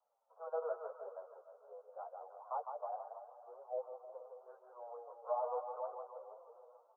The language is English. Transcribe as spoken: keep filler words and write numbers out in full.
To another edition of the G A dot net podcast, Jimmy Holmes, thank you, Julie, and Bravo, joining me.